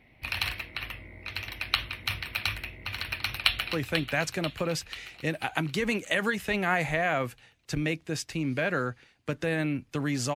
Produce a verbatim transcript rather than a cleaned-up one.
I think that's going to put us in. I'm giving everything I have to make this team better, but then the result